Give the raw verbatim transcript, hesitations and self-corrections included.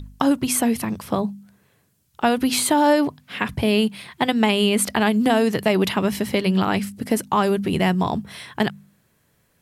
I would be so thankful. I would be so happy and amazed, and I know that they would have a fulfilling life because I would be their mom. And